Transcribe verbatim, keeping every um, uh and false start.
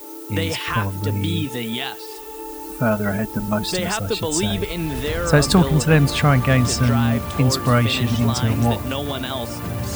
They have to be the yes. Further ahead than most they of us, have to I believe say. In their so it's talking to them to try and gain some inspiration into what no one else